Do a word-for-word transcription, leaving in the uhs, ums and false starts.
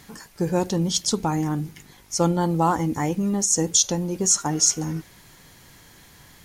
gehörte nicht zu Bayern, sondern war ein eigenes selbstständiges Reichsland.